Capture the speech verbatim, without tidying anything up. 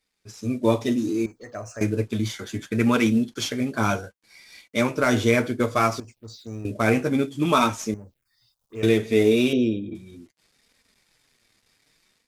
Assim, igual aquele, aquela saída daquele show, porque eu demorei muito para chegar em casa. É um trajeto que eu faço, tipo assim, quarenta minutos no máximo. Eu levei